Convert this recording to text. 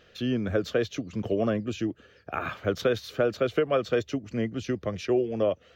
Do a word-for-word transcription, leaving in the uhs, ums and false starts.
sige en halvtreds tusind kroner inklusiv, ah, halvtreds til femoghalvtreds tusind inklusiv pension og